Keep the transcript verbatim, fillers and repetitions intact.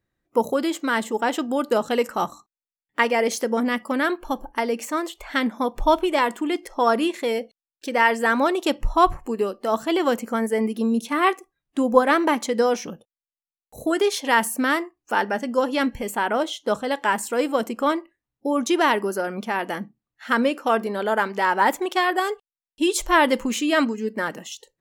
با خودش معشوقش رو برد داخل کاخ. اگر اشتباه نکنم پاپ الکساندر تنها پاپی در طول تاریخه که در زمانی که پاپ بود و داخل واتیکان زندگی میکرد دوباره بچه دار شد. خودش رسما و البته گاهی هم پسراش داخل قصرهای واتیکان اورجی برگزار میکردن. همه کاردینالا رو هم دعوت میکردن. هیچ پرده پوشی هم وجود نداشت.